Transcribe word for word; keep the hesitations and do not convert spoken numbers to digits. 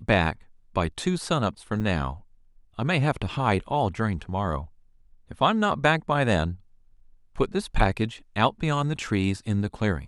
back by two sunups from now. I may have to hide all during tomorrow. If I'm not back by then, put this package out beyond the trees in the clearing.